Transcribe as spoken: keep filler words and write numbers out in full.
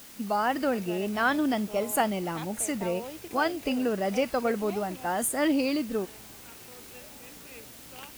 ವಾರದೊಳಗೆ ನಾನು ನನ್ನ ಕೆಲಸನೆಲ್ಲ ಮುಗಿಸಿದ್ರೆ ಒಂದ್ ತಿಂಗಳು ರಜೆ ತಗೊಳ್ಬೋದು ಅಂತ ಸರ್ ಹೇಳಿದ್ರು.